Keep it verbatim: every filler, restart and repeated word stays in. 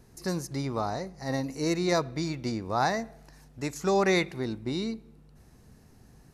distance d y and an area B d y, the flow rate will be